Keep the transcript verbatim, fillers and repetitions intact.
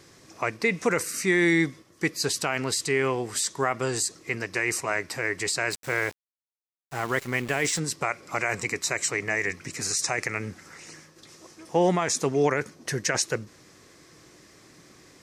I did put a few bits of stainless steel scrubbers in the D-flag too, just as per uh, recommendations, but I don't think it's actually needed because it's taken an, almost the water to just a